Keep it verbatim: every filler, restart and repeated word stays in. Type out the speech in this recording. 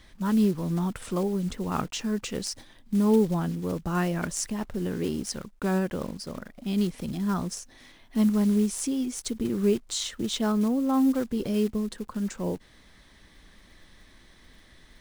Money will not flow into our churches. No one will buy our scapularies or girdles or anything else. And when we cease to be rich, we shall no longer be able to control.